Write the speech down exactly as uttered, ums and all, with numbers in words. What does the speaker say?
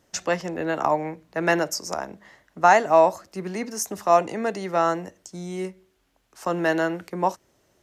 ansprechend in den Augen der Männer zu sein. Weil auch die beliebtesten Frauen immer die waren, die von Männern gemocht